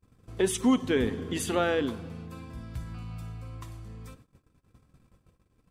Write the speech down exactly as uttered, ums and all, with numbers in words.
Escute, Israël.